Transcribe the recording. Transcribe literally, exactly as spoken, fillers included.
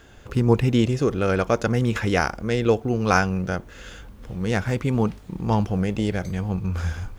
พี่มุดให้ดีที่สุดเลยแล้วก็จะไม่มีขยะไม่รกรุงรังแต่ผมไม่อยากให้พี่มุดมองผมไม่ดีแบบนี้ผม